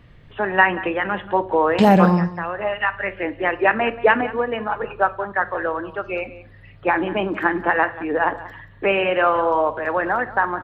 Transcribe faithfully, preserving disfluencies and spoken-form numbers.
online, que ya no es poco, ¿eh? Claro. Porque hasta ahora era presencial. Ya me ya me duele no haber ido a Cuenca con lo bonito que, que a mí me encanta la ciudad. Pero pero bueno, estamos